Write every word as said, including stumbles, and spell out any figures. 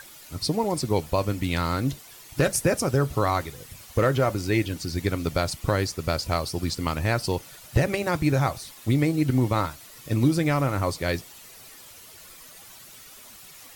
If someone wants to go above and beyond, that's that's their prerogative. But our job as agents is to get them the best price, the best house, the least amount of hassle. That may not be the house. We may need to move on. And losing out on a house, guys,